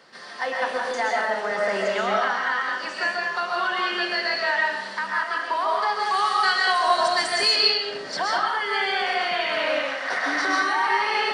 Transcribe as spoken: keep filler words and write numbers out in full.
Ay, pakikilala ko muna sa inyo. Ang isang paborito talaga, ang ating bonggang-bonggang co-host na si Charlie!